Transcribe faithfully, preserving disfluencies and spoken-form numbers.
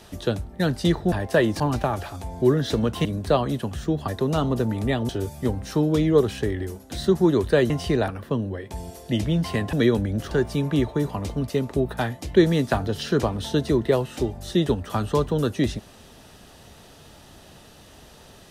震，让几乎还在一窗的大堂，无论什么天，营造一种舒怀都那么的明亮时，涌出微弱的水流，似乎有在烟气懒的氛围。礼宾前，它没有明确金碧辉煌的空间铺开，对面长着翅膀的施旧雕塑，是一种传说中的巨型。